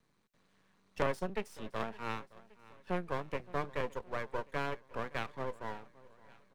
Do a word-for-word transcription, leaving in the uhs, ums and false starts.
在新的時代下，香港定當繼續為國家改革開放